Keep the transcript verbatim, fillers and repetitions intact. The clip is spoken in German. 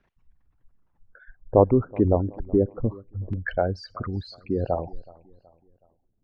Dadurch gelangt Berkach in den Kreis Groß-Gerau.